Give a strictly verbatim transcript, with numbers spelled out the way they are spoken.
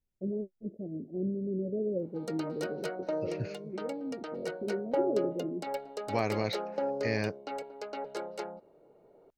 Aman tanrım, anneme neler öldürdüm öyle. Var var. Ee,